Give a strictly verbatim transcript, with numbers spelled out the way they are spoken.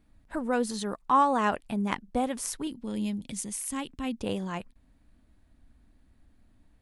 Her roses are all out, and that bed of Sweet William is a sight by daylight.